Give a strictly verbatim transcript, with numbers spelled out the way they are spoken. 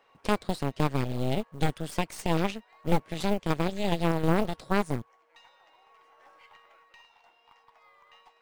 quatre cents cavaliers, de tous sexes et âges, le plus jeune cavalier ayant moins de trois ans.